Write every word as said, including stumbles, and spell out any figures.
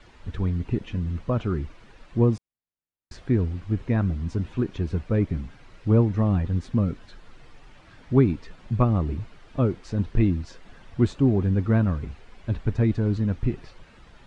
between the kitchen and buttery, was filled with gammons and flitches of bacon, well dried and smoked. Wheat, barley, oats and peas were stored in the granary, and potatoes in a pit.